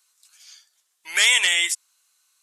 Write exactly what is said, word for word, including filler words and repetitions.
Mayonnaise